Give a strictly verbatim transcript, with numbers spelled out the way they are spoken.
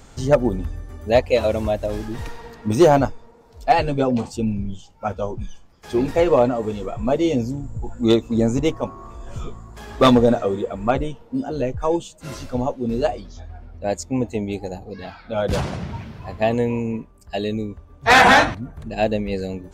Yabo ne. Za ka yi auren mata hudu? Me zai hana? Ai annabi ya umarce mu mata hudu. To in kai ba wani abu ne ba, amma dai yanzu yanzu dai kam ba magana aure, amma dai in Allah ya kawo shi tun shi kamar haɓo ne za a yi. Da cikin mutum biyu ka zaɓi da. Da da. Tsakanin Alinu da Adam ya zango.